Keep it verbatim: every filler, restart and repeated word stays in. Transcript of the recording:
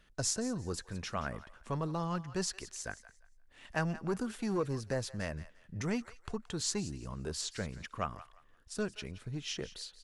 A sail was contrived from a large biscuit sack, and with a few of his best men, Drake put to sea on this strange craft, searching for his ships.